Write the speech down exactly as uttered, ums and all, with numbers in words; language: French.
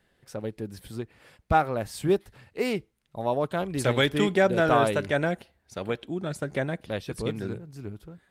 Ça va être diffusé par la suite. Et on va avoir quand même des Ça va être où, Gab, dans taille. le Stade Canac? Ça va être où dans le Stade Canac? Ben, je sais pas, dis-le, dis-le, toi.